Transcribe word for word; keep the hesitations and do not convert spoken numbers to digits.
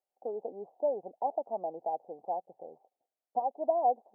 so that you save in ethical manufacturing practices. Pack your bags.